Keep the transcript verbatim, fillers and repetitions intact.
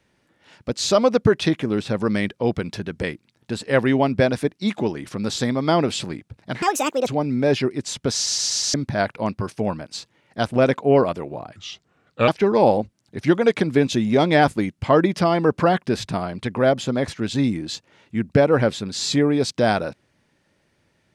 But some of the particulars have remained open to debate. Does everyone benefit equally from the same amount of sleep? And how exactly does one measure its specific impact on performance, athletic or otherwise? Uh, After all, if you're going to convince a young athlete party time or practice time to grab some extra Z's, you'd better have some serious data.